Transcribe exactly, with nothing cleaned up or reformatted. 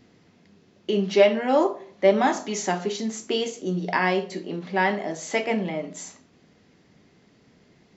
In general, there must be sufficient space in the eye to implant a second lens.